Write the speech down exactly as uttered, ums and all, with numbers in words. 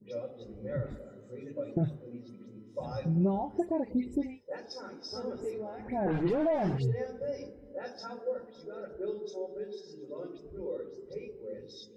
Nossa, cara, que isso aí? Cara, de verdade. That's how it works. You gotta build small businesses with entrepreneurs, take risks.